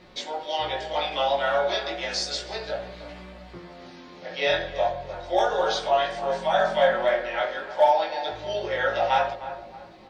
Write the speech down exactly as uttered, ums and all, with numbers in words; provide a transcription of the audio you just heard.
We're blowing a twenty mile an hour wind against this window. Again, the, the corridor is fine for a firefighter right now. You're crawling in the cool air, the hot